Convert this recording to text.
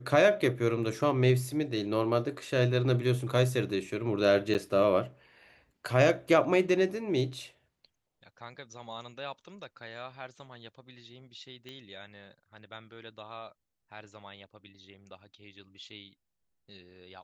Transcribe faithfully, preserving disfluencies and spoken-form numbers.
Kayak yapıyorum da şu an mevsimi değil. Normalde kış aylarında biliyorsun Kayseri'de yaşıyorum. Burada Erciyes Dağı var. Kayak yapmayı denedin mi hiç? Ya kanka zamanında yaptım da kayağı her zaman yapabileceğim bir şey değil yani. Hani ben böyle daha her zaman yapabileceğim daha casual bir şey e,